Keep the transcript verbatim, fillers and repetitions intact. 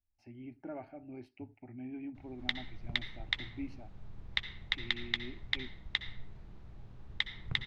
seguir trabajando esto por medio de un programa que se llama Startup Visa. Eh, eh,